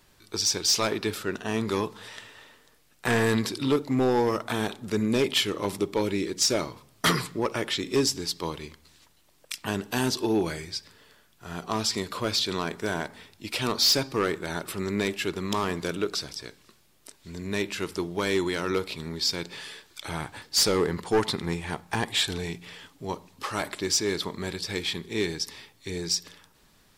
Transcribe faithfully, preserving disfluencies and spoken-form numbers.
as I said, slightly different angle and look more at the nature of the body itself. What actually is this body? And as always, uh, asking a question like that, you cannot separate that from the nature of the mind that looks at it, and the nature of the way we are looking. We said uh, so importantly how actually what practice is, what meditation is, is